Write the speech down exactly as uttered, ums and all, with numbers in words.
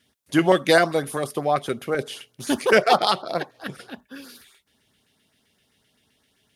Do more gambling for us to watch on Twitch.